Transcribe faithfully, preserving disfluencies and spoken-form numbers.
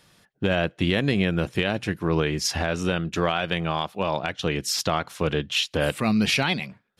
that the ending in the theatric release has them driving off. Well, actually, it's stock footage that from The Shining.